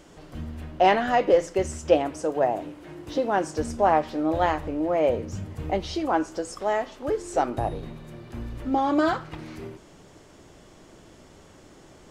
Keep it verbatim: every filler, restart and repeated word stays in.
Anna Hibiscus stamps away. She wants to splash in the laughing waves, and she wants to splash with somebody. Mama?